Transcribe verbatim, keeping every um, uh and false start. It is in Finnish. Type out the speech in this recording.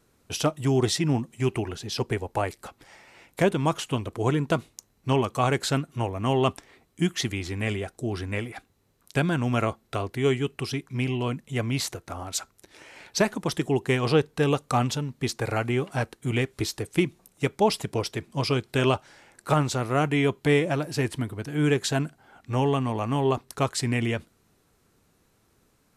jossa juuri sinun jutullesi sopiva paikka. Käytä maksutonta puhelinta nolla kahdeksan nolla nolla yksi viisi neljä kuusi neljä. Tämä numero taltioi juttusi milloin ja mistä tahansa. Sähköposti kulkee osoitteella kansan piste radio ät yle piste fi ja postiposti osoitteella Kansanradio P L seitsemänkymmentäyhdeksän nolla nolla nolla kaksikymmentäneljä